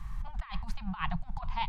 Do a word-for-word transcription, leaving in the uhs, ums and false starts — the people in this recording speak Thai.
มึงจ่ายกูสิบบาทแล้วกูกดแฮะ